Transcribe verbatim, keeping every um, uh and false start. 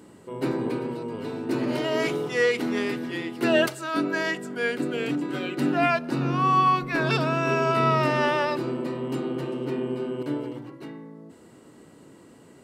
Ich, ich, ich, ich will zu nichts, nichts, nichts, nichts dazugehören.